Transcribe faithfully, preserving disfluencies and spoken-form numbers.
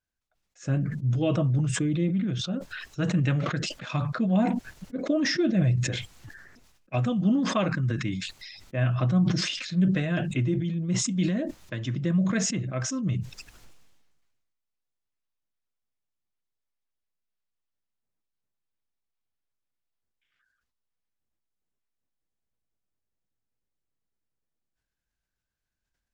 Sen bu adam bunu söyleyebiliyorsa zaten demokratik bir hakkı var ve konuşuyor demektir. Adam bunun farkında değil. Yani adam bu fikrini beyan edebilmesi bile bence bir demokrasi. Haksız mıyım?